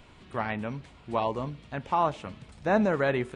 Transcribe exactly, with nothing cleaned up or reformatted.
grind them, weld them, and polish them. Then they're ready for